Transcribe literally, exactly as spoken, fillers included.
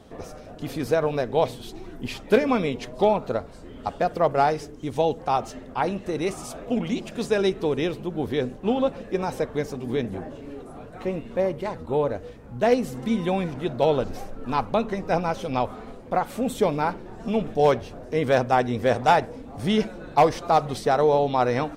que fizeram negócios extremamente contra a Petrobras e voltados a interesses políticos eleitoreiros do governo Lula e na sequência do governo Dilma. Quem pede agora dez bilhões de dólares na banca internacional para funcionar não pode, em verdade, em verdade, vir ao estado do Ceará ou ao Maranhão